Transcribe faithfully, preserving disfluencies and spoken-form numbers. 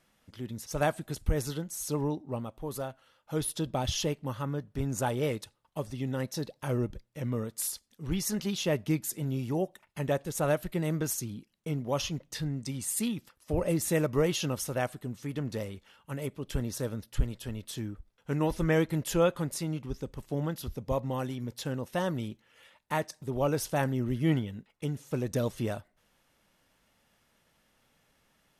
including South Africa's President Cyril Ramaphosa, hosted by Sheikh Mohammed bin Zayed of the United Arab Emirates. Recently, she had gigs in New York and at the South African Embassy in Washington, D C for a celebration of South African Freedom Day on April twenty-seventh, twenty twenty-two. Her North American tour continued with the performance with the Bob Marley maternal family at the Wallace Family Reunion in Philadelphia.